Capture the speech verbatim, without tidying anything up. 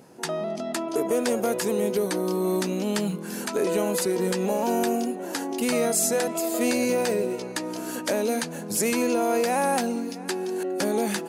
Bébé n'est pas timide, les gens se demandent qui est cette fille. Elle est si loyale, elle est